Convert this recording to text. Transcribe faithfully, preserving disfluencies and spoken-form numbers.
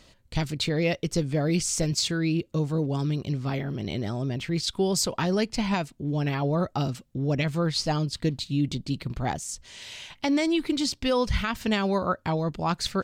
cafeteria. It's a very sensory, overwhelming environment in elementary school. So I like to have one hour of whatever sounds good to you to decompress. And then you can just build half an hour or hour blocks for